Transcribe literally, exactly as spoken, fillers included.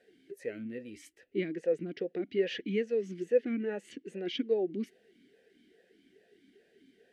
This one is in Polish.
Specjalny list. Jak zaznaczył papież, Jezus wzywa nas z naszego ubóstwa